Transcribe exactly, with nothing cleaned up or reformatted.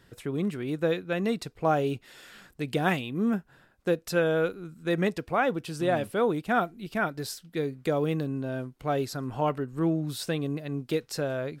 through injury. They they need to play the game that uh, they're meant to play, which is the mm. A F L. You can't you can't just go in and uh, play some hybrid rules thing and and get uh,